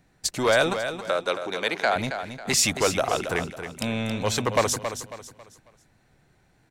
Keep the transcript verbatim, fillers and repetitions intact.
S Q L da, da alcuni americani e S Q L da altri. Mm, ho sempre parlato